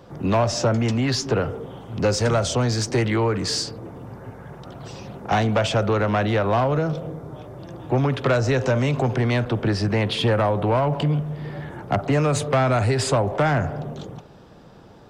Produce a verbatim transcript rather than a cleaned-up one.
Nossa ministra das Relações Exteriores, a embaixadora Maria Laura. Com muito prazer também cumprimento o presidente Geraldo Alckmin, apenas para ressaltar